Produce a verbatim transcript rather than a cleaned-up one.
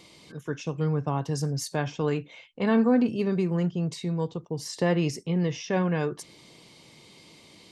for children with autism especially. And I'm going to even be linking to multiple studies in the show notes